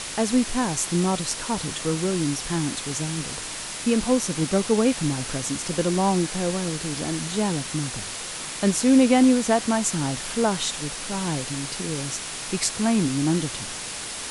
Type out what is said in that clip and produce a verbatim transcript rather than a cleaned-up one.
As we passed the modest cottage where William's parents resided, he impulsively broke away from my presence to bid a long farewell to his angelic mother, and soon again he was at my side, flushed with pride and tears, exclaiming in undertones,